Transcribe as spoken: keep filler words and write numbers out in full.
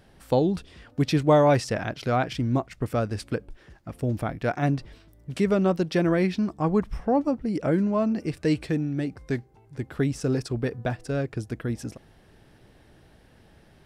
fold, which is where I sit actually. I actually much prefer this flip uh, form factor, and give another generation, I would probably own one if they can make the, the crease a little bit better, because the crease is like